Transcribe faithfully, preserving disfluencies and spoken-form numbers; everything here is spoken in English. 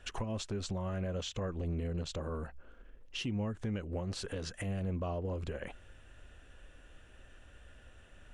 crossed this line at a startling nearness to her. She marked them at once as Anne and Bob Loveday.